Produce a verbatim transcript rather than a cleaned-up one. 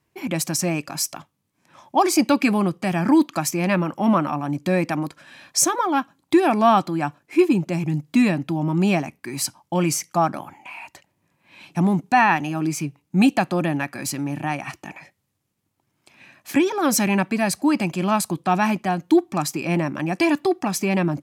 yhdestä seikasta. Olisin toki voinut tehdä rutkasti enemmän oman alani töitä, mutta samalla työn laatu ja hyvin tehdyn työn tuoma mielekkyys olisi kadonneet. Ja mun pääni olisi mitä todennäköisemmin räjähtänyt. Freelancerina pitäisi kuitenkin laskuttaa vähintään tuplasti enemmän ja tehdä tuplasti enemmän